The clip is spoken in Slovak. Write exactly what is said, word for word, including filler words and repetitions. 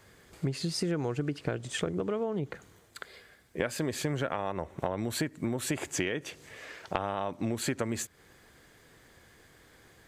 Myslíš si, že môže byť každý človek dobrovoľník? Ja si myslím, že áno, ale musí, musí chcieť a musí to myslieť.